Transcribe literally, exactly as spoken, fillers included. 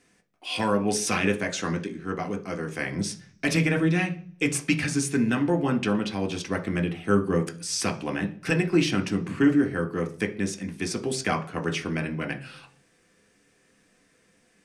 horrible side effects from it that you hear about with other things. I take it every day. It's because it's the number one dermatologist recommended hair growth supplement, clinically shown to improve your hair growth, thickness, and visible scalp coverage for men and women.